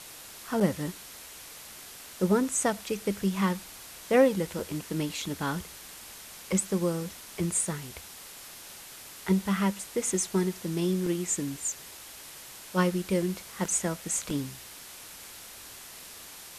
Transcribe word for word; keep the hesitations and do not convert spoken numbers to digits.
However, the one subject that we have very little information about is the world inside. And perhaps this is one of the main reasons why we don't have self-esteem.